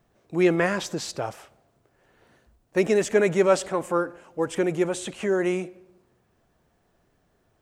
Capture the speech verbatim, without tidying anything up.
We amass this stuff, thinking it's going to give us comfort or it's going to give us security.